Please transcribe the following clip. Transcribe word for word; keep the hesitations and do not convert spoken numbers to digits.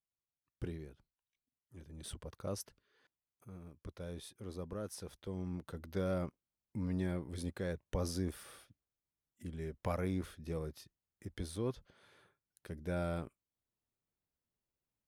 Привет. Это Несу подкаст. Э, Пытаюсь разобраться в том, когда у меня возникает позыв или порыв делать эпизод, когда